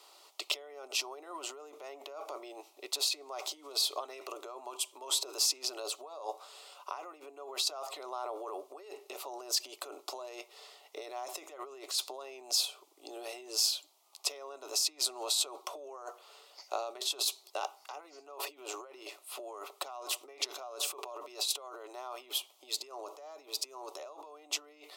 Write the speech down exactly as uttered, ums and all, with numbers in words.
DeCarrion Joyner was really banged up. I mean, it just seemed like he was unable to go most, most of the season as well. I don't even know where South Carolina would have went if Hilinski couldn't play, and I think that really explains, you know, his tail end of the season was so poor. Um, it's just, I, I don't even know if he was ready for college, major college football to be a starter, and now he's he's dealing with that. He was dealing with the elbow injury.